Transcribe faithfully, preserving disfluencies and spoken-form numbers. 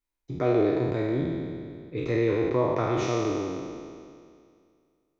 La compagnie est à l'aéroport Paris-Charles de Gaulle.